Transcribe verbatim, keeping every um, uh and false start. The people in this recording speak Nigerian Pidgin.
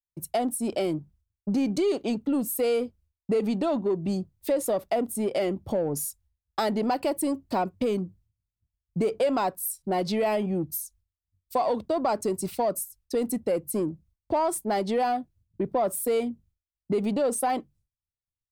with M T N. The deal includes say Davido go be face of M T N Pulse, and the marketing campaign dey aim at Nigerian youths. For October twenty-fourth, twenty thirteen, Pulse Nigeria report say Davido sign